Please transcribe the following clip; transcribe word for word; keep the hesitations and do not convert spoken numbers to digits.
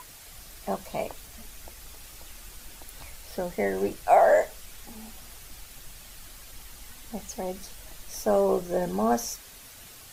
Okay, so here we are. That's right. So the most